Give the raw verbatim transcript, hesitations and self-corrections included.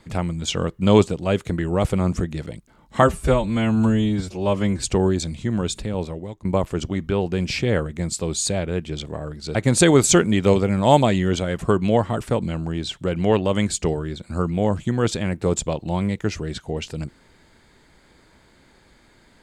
time on this earth knows that life can be rough and unforgiving. Heartfelt memories, loving stories, and humorous tales are welcome buffers we build and share against those sad edges of our existence. I can say with certainty, though, that in all my years I have heard more heartfelt memories, read more loving stories, and heard more humorous anecdotes about Longacres Racecourse than